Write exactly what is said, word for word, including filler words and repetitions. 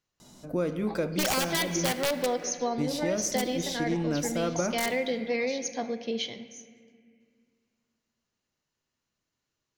kuwa juu kabisa hadi Vicious ishirini na saba.